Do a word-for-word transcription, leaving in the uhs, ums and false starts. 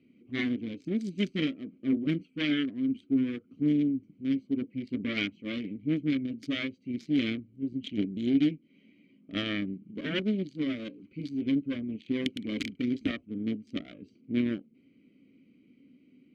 And he goes, this is just a, a, a rinse fire arm score, clean, nice little piece of brass, right? And here's my mid-size T C M. Isn't she a beauty? Um, all these uh, pieces of info I'm going to share with you guys are based off of the mid-size. Now,